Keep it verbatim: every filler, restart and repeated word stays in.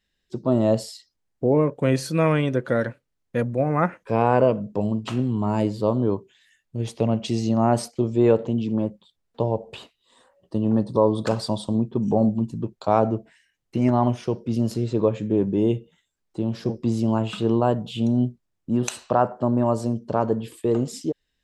Tu conhece? Pô, conheço não ainda, cara. É bom lá? Cara, bom demais, ó, meu. O restaurantezinho lá, se tu vê, o atendimento top. O atendimento lá, os garçons são muito bons, muito educados. Tem lá um choppzinho, não sei se você gosta de beber. Tem um Pô, choppzinho lá geladinho. E os pratos também, umas entradas diferenciadas.